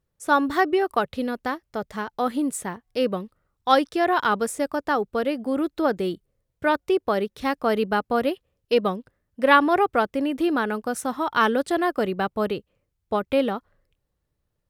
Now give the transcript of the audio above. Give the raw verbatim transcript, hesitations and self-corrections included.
ସମ୍ଭାବ୍ୟ କଠିନତା ତଥା ଅହିଂସା ଏବଂ ଐକ୍ୟର ଆବଶ୍ୟକତା ଉପରେ ଗୁରୁତ୍ୱ ଦେଇ ପ୍ରତି ପରୀକ୍ଷା କରିବା ପରେ ଏବଂ ଗ୍ରାମର ପ୍ରତିନିଧିମାନଙ୍କ ସହ ଆଲୋଚନା କରିବା ପରେ ପଟେଲ